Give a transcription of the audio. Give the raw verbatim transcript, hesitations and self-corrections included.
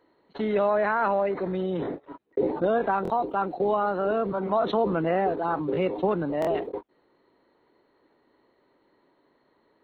สี่หอยห้าหอยก็มีเออต่างครอบต่างครัวเออมันเหมาะสมนั่นแหละตามเหตุผลนั่นแหละ